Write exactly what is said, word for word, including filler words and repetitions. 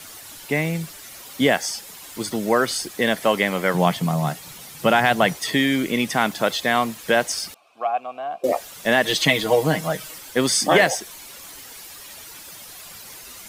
game, yes, was the worst N F L game I've ever watched in my life. But I had like two anytime touchdown bets riding on that, yeah. and that just changed the whole thing. Like it was, right. yes.